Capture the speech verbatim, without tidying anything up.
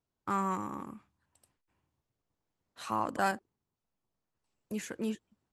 啊，好的，你说你